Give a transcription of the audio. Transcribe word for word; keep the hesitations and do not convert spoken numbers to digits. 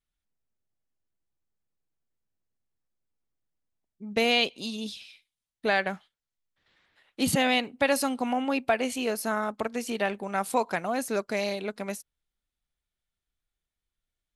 B y, claro. Y se ven, pero son como muy parecidos a, por decir, alguna foca, ¿no? Es lo que, lo que me...